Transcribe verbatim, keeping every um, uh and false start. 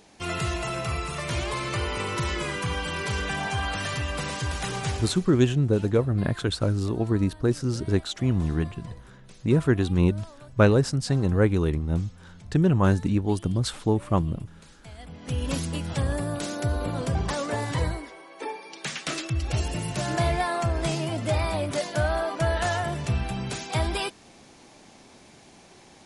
The supervision that the government exercises over these places is extremely rigid. The effort is made, by licensing and regulating them, to minimize the evils that must flow from them.